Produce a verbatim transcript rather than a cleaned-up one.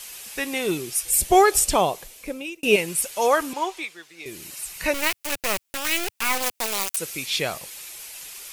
the news, sports talk, comedians, or movie reviews. Connect with the three hour Philosophy Show.